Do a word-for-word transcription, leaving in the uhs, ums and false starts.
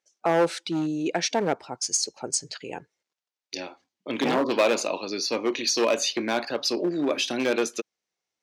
auf die Ashtanga-Praxis zu konzentrieren. Ja, und genau ja. so war das auch. Also es war wirklich so, als ich gemerkt habe, so, uh, Ashtanga, das, das